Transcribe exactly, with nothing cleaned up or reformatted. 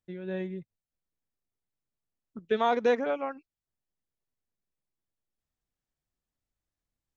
सही हो जाएगी। दिमाग देख रहे हो लौंड।